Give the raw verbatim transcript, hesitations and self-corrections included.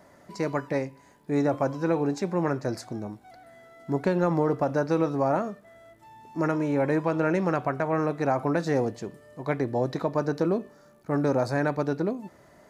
చేపట్టే వివిధ పద్ధతుల గురించి ఇప్పుడు మనం తెలుసుకుందాం. ముఖ్యంగా మూడు పద్ధతుల ద్వారా మనం ఈ అడవి పందులని మన పంట పొలంలోకి రాకుండా చేయవచ్చు. ఒకటి భౌతిక పద్ధతులు, రెండు రసాయన పద్ధతులు,